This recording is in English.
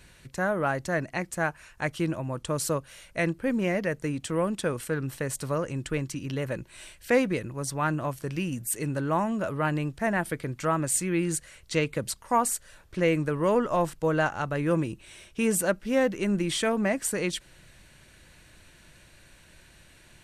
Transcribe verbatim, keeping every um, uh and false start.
writer and actor Akin Omotoso, and premiered at the Toronto Film Festival in twenty eleven. Fabian was one of the leads in the long-running Pan-African drama series Jacob's Cross, playing the role of Bola Abayomi. He has appeared in the Showmax, the H